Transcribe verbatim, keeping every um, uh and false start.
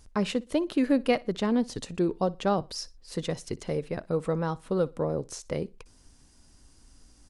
I should think you could get the janitor to do odd jobs, suggested Tavia over a mouthful of broiled steak.